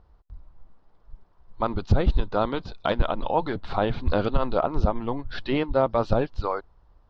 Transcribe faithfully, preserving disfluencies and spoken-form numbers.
Man bezeichnet damit eine an Orgelpfeifen erinnernde Ansammlung stehender Basaltsäulen.